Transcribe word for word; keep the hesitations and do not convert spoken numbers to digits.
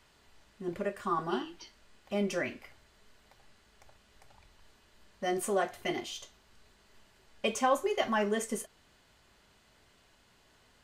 and then put a comma, eat, and drink. Then select finished. It tells me that my list is